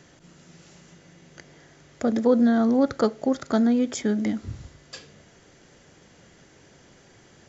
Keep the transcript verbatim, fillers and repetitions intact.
подводная лодка куртка на ютубе